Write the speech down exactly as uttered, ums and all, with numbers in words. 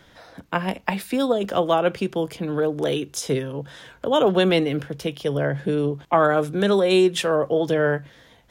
I, I feel like a lot of people can relate to, a lot of women in particular who are of middle age or older,